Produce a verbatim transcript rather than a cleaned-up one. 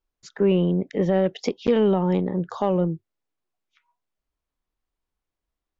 screen is at a particular line and column.